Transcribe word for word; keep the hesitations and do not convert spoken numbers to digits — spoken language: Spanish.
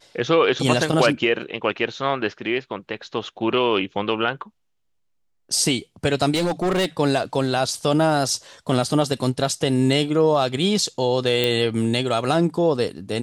Eso, eso Y en pasa las en zonas, cualquier, en cualquier zona donde escribes con texto oscuro y fondo blanco. sí, pero también ocurre con la, con las zonas, con las zonas de contraste negro a gris o de negro a blanco, o de, de